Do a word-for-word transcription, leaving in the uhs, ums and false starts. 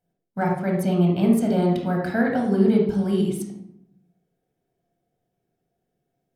referencing an incident where Kurt eluded police.